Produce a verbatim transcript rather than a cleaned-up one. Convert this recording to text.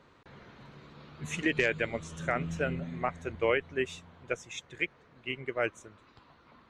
Viele der Demonstranten machten deutlich, dass sie strikt gegen Gewalt sind.